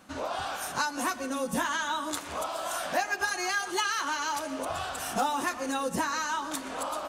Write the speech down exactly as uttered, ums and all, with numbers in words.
I'm happy, no doubt. Everybody out loud. Oh, happy, no doubt.